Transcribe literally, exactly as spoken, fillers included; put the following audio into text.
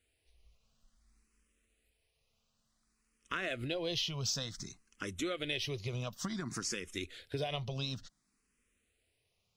I have no issue with safety. I do have an issue with giving up freedom for safety because I don't believe